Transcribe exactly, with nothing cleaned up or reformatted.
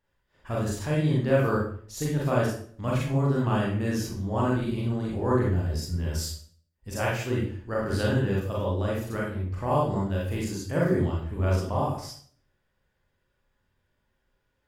How this tidy endeavor signifies much more than my Miz wannabe anally organizedness, is actually representative of a life-threatening problem that faces everyone who has a boss.